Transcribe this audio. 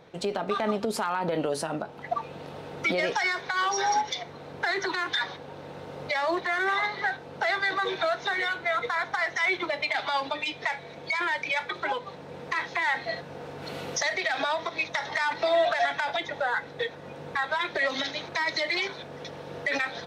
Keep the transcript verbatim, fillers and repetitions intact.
suci, tapi kan itu salah dan dosa, Mbak. Jadi saya tahu, saya juga ya udahlah, saya memang dosa yang biasa, saya juga tidak mau mengikat yang hadiah belum akan. Saya tidak mau mengikat kamu karena kamu juga apa belum menikah, jadi dengan